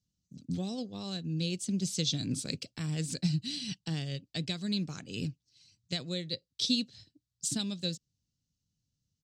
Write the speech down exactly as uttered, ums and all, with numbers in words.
Walla Walla made some decisions, like as a, a governing body, that would keep some of those